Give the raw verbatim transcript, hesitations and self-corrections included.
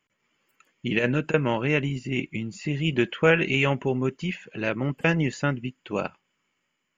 Il a notamment réalisé une série de toiles ayant pour motif la montagne Sainte-Victoire.